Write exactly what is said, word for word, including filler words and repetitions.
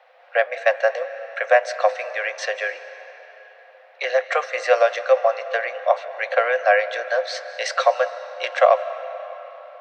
Remifentanil prevents coughing during surgery. Electrophysiological monitoring of recurrent laryngeal nerves is common intraop.